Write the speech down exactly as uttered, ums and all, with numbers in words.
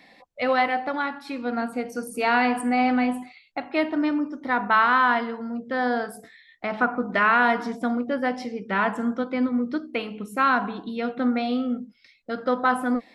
Eu era tão ativa nas redes sociais, né? Mas é porque também é muito trabalho, muitas é, faculdades, são muitas atividades, eu não estou tendo muito tempo, sabe? E eu também, eu estou passando